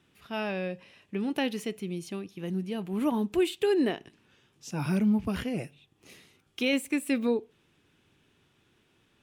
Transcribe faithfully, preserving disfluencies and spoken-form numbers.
fera euh, le montage de cette émission et qui va nous dire bonjour en Pushtoun. Sahar Mubakher. Qu'est-ce que c'est beau!